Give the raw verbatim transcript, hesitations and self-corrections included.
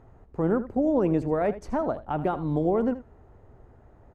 Printer pooling is where I tell it I've got more than